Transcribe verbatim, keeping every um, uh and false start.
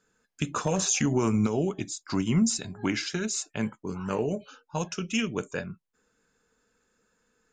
Because you will know its dreams and wishes and will know how to deal with them.